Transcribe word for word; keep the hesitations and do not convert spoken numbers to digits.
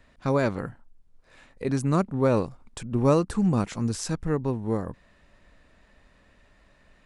However, it is not well to dwell too much on the separable verb.